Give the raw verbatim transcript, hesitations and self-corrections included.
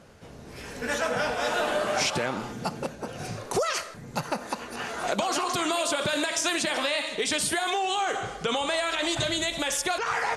Je t'aime. Quoi? Bonjour tout le monde, je m'appelle Maxime Gervais et je suis amoureux de mon meilleur ami Dominique Mascotte.